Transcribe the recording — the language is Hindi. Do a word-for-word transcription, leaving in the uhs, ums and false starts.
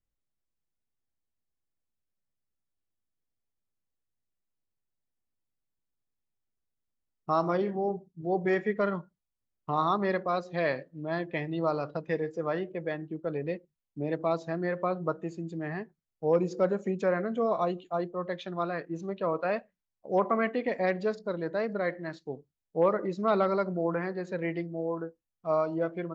हाँ भाई, वो वो बेफिक्र। हाँ हाँ, मेरे पास है। मैं कहने वाला था तेरे से भाई कि BenQ का ले ले। मेरे पास है, मेरे पास बत्तीस इंच में है। और इसका जो फीचर है ना, जो आई आई प्रोटेक्शन वाला है, इसमें क्या होता है, ऑटोमेटिक एडजस्ट कर लेता है ब्राइटनेस को। और इसमें अलग अलग मोड हैं, जैसे रीडिंग मोड, या फिर